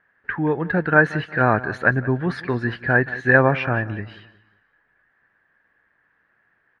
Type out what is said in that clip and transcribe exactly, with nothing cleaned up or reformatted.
Temperatur unter dreißig Grad ist eine Bewusstlosigkeit sehr wahrscheinlich.